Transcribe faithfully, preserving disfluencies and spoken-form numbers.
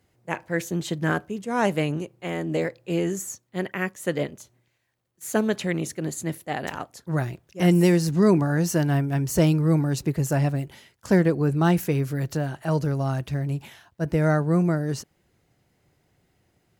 that person should not be driving, and there is an accident, some attorney's going to sniff that out. Right. Yes. And there's rumors, and I'm I'm saying rumors because I haven't cleared it with my favorite uh, elder law attorney, but there are rumors